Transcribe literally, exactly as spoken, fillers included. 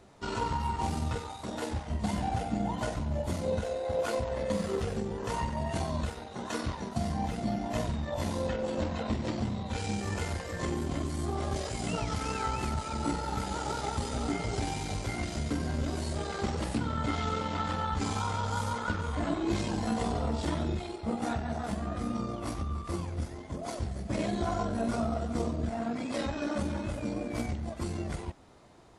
Lord, Lord, Lord,